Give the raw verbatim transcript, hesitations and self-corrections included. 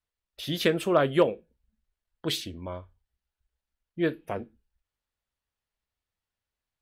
提前出来用不行吗？因为反